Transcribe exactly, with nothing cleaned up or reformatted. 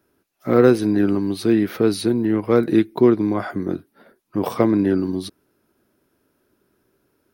Arraz n yilemẓi ifazen yuɣal i Kurd Muḥemmed n uxxam n yilemẓi.